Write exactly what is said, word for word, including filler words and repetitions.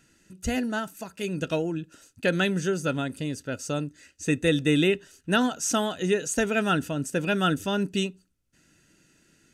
tellement fucking drôle que même juste devant quinze personnes, c'était le délire. Non, son, c'était vraiment le fun. C'était vraiment le fun. Puis